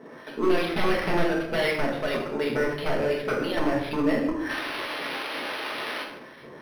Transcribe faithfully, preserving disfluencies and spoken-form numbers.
No, you sound like someone that's very much like labor of Canada. Like for me, I'm a human.